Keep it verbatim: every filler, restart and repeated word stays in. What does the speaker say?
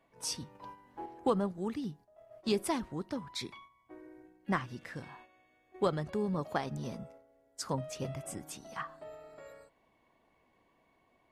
气，我们无力，也再无斗志。那一刻，我们多么怀念从前的自己呀！